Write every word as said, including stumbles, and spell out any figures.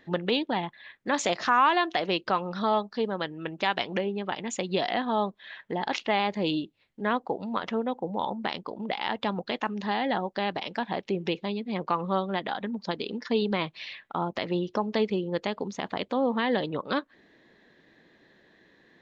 Mình biết là nó sẽ khó lắm, tại vì còn hơn khi mà mình mình cho bạn đi như vậy nó sẽ dễ hơn, là ít ra thì nó cũng mọi thứ nó cũng ổn, bạn cũng đã ở trong một cái tâm thế là ok bạn có thể tìm việc hay như thế nào, còn hơn là đợi đến một thời điểm khi mà ờ, tại vì công ty thì người ta cũng sẽ phải tối ưu hóa lợi nhuận á.